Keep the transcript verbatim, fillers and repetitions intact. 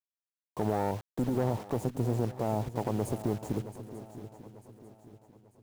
como típicas cosas que se hacen para cuando hace frío en Chile.